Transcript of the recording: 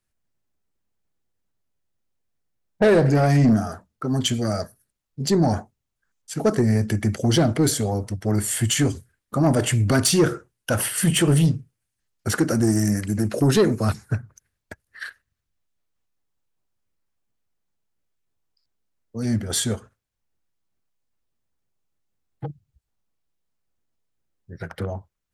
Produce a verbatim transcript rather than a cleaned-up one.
Hey Abderrahim, comment tu vas? Dis-moi, c'est quoi tes, tes- tes projets un peu sur, pour, pour le futur? Comment vas-tu bâtir ta future vie? Est-ce que tu as des, des, des projets ou pas? Oui, bien sûr. Exactement.